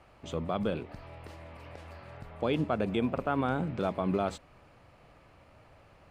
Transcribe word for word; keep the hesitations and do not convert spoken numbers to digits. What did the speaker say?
Zobabel. Poin pada game pertama delapan belas.